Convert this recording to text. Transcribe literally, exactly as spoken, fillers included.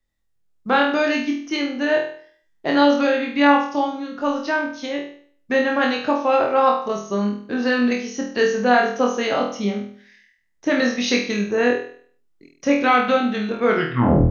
Ben böyle gittiğimde en az böyle bir, bir hafta on gün kalacağım ki benim hani kafa rahatlasın. Üzerimdeki stresi, derdi, tasayı atayım. Temiz bir şekilde tekrar döndüğümde böyle